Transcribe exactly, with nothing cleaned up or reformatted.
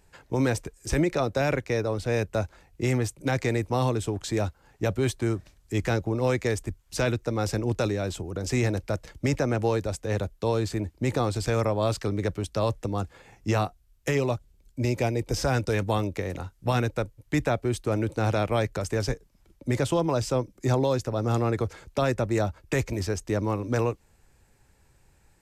Mun mielestä se, mikä on tärkeää, on se, että ihmiset näkee niitä mahdollisuuksia ja pystyy ikään kuin oikeasti säilyttämään sen uteliaisuuden siihen, että mitä me voitaisiin tehdä toisin, mikä on se seuraava askel, mikä pystytään ottamaan. Ja ei olla niinkään niiden sääntöjen vankeina, vaan että pitää pystyä nyt nähdään raikkaasti. Ja se, mikä suomalaisissa on ihan loistavaa, mehän on niin kuin taitavia teknisesti ja me on, meillä on